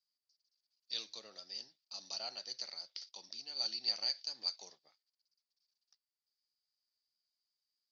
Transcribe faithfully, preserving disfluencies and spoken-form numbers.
El coronament, amb barana de terrat, combina la línia recta amb la corba.